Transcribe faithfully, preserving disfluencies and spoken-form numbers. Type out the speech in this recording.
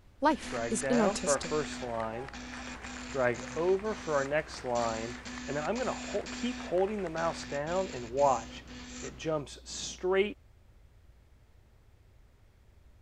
Life drag is down for our first line, drag over for our next line, and then I'm going to hold, keep holding the mouse down and watch. It jumps straight